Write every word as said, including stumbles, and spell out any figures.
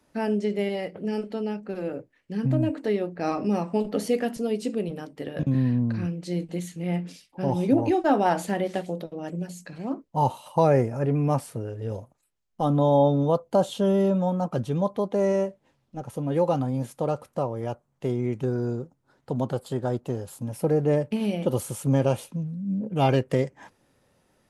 感じで、なんとなく、なんとなうん。くというか、まあ本当生活の一部になってうるん。感じですね。あはの、ヨ、ヨは。ガはされたことはありますか？あ、はい、ありますよ。あの、私もなんか地元で、なんかそのヨガのインストラクターをやっている友達がいてですね、それでええ、ちょっと勧めらし、られて